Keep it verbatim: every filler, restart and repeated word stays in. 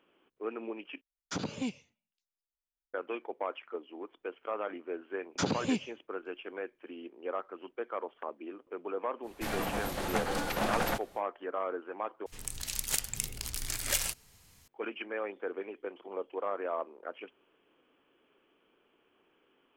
în municipiu. Pe doi copaci căzuți, pe strada Livezeni, copac de cincisprezece metri era căzut pe carosabil, pe bulevardul întâi decembrie, alt copac era rezemat pe... Colegii mei au intervenit pentru înlăturarea acestui